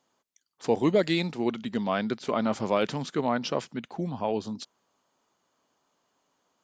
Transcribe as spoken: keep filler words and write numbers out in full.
Vorübergehend wurde die Gemeinde zu einer Verwaltungsgemeinschaft mit Kumhausen.